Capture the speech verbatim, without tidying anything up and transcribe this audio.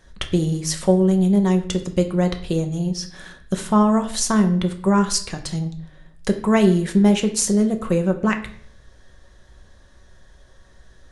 bees falling in and out of the big red peonies, the far-off sound of grass cutting, the grave, measured soliloquy of a black